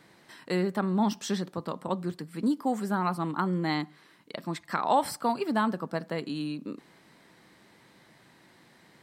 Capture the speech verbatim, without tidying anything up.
Tam mąż przyszedł po, to, po odbiór tych wyników, znalazłam Annę jakąś K-owską i wydałam tę kopertę i